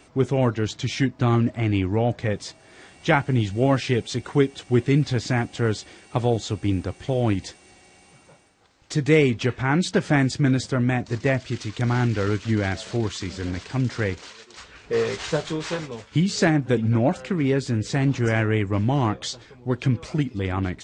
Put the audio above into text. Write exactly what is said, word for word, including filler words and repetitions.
with orders to shoot down any rocket. Japanese warships equipped with interceptors have also been deployed. Today, Japan's defense minister met the deputy commander of U S forces in the country. He said that North Korea's incendiary remarks were completely unacceptable.